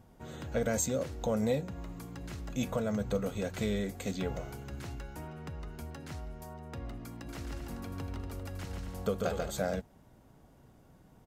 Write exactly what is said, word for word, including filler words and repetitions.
Agradecido con él y con la metodología que, que llevo. Total, o sea,